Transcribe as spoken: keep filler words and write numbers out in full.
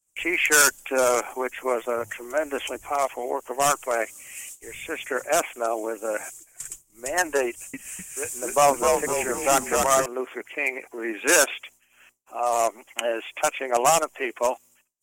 T-shirt, uh, which was a tremendously powerful work of art by your sister Ethna, with a mandate written above the picture of Doctor Martin Luther King, resist, um, is touching a lot of people.